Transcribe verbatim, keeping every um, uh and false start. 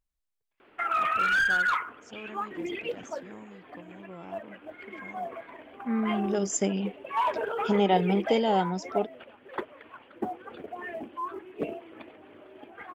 pensar sobre mi respiración y cómo lo hago. Qué raro. Mm, lo sé. Generalmente la damos por